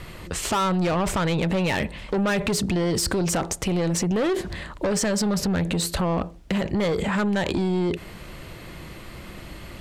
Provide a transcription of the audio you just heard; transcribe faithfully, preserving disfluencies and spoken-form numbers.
fan, jag har fan inga pengar. Och Marcus blir skuldsatt till hela sitt liv. Och sen så måste Marcus ta, nej, hamna i